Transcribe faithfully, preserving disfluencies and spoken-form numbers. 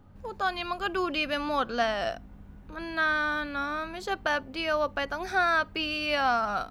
โอ้ตอนนี้มันก็ดูดีไปหมดแหละมันนานนะไม่ใช่แป๊บเดียวอะไปตั้งห้าปีอะ